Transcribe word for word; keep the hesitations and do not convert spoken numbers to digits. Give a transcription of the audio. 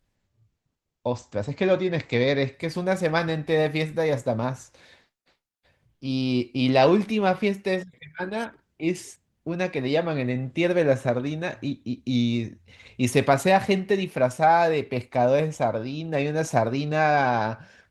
Ostras, es que lo tienes que ver, es que es una semana entera de fiesta y hasta más. Y, y la última fiesta de esa semana es una que le llaman el entierro de la sardina y, y, y, y se pasea gente disfrazada de pescadores de sardina y una sardina